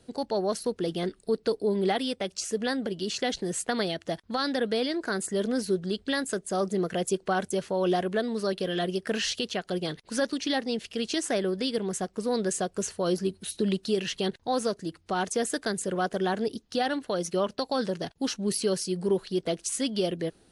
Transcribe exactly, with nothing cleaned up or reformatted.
ko'p ovoz to'plagan. O'tda o'nglar yetakchisi bilan birga ishlashni istamayapti. Van der Bellen kanslerni zudlik bilan Sotsial-demokratik partiya faollari bilan muzokaralarga kirishishga chaqirgan. Kuzatuvchilarning fikricha, saylovda yigirma sakkiz o'nda sakkiz foizlik ustunlikka erishgan Ozodlik partiyasi konservatorlarni ikki yarim foizga ortda qoldirdi. Ushbu siyosiy guruh yetakchisi Gerbert